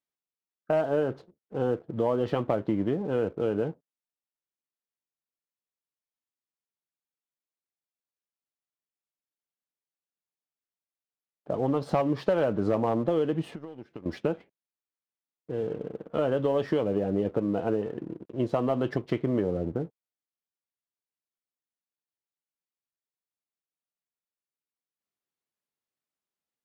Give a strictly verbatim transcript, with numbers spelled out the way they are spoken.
Ha, evet. Evet. Doğal Yaşam Parkı gibi. Evet, öyle. Ya onları salmışlar herhalde zamanında. Öyle bir sürü oluşturmuşlar. Ee, öyle dolaşıyorlar yani yakında. Hani insanlar da çok çekinmiyorlardı.